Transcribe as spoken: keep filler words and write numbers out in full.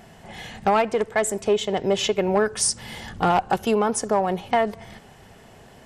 Now, I did a presentation at Michigan Works uh, a few months ago and had